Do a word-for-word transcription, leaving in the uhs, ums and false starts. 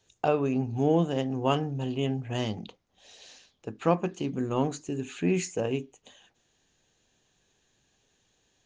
owing more than one million rand. The property belongs to the Free State